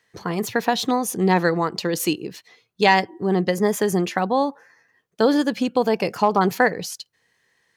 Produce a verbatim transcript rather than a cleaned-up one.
compliance professionals never want to receive. Yet when a business is in trouble, those are the people that get called on first.